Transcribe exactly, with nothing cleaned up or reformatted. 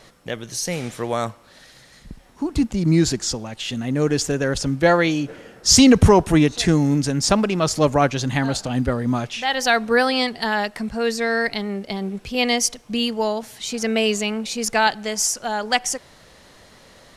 never the same for a while. Who did the music selection? I noticed that there are some very scene-appropriate tunes, and somebody must love Rodgers and Hammerstein very much. That is our brilliant uh, composer and, and pianist, Bee Wolf. She's amazing. She's got this uh, lexicon.